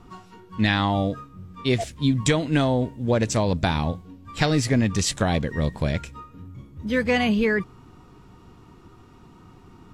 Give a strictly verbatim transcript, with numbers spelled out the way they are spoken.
Now, if you don't know what it's all about, Kelly's going to describe it real quick. You're going to hear